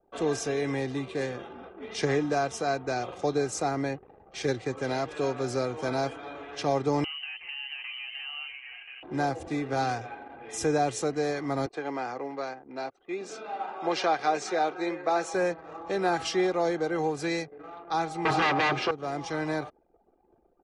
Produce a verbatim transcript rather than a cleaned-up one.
توسعه ملی که چهل درصد در خود سهم شرکت نفت و وزارت نفت، چهارده نفتی و سه درصد مناطق محروم و نفتخیز مشخص کردیم. بحث نقشه راهی برای حوزه ارز مصوب شد و همچنین نرخ